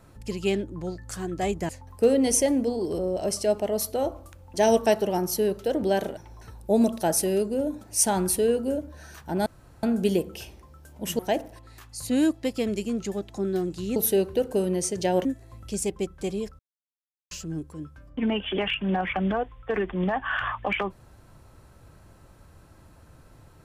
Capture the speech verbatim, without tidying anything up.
кирген бул кандай да? Көбүнесе бул остеопороздо жабыркай турган сөөгүктөр булар омуртка сөөгү, сан сөөгү, анан билек. Ушул кайт сөөгүк бекемдигин жоготкондон кийин бул сөөгүктөр көбүнесе жабыр кесепеттери болушу мүмкүн. жыйырма эки жашымда ошондо төрөдүм да, ошол